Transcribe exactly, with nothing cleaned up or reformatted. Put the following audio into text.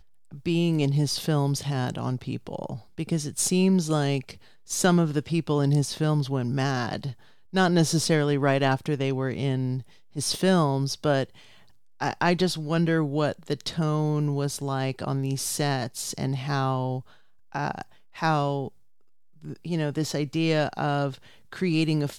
being in his films had on people, because it seems like some of the people in his films went mad, not necessarily right after they were in his films, but I, I just wonder what the tone was like on these sets, and how, uh, how, you know, this idea of creating a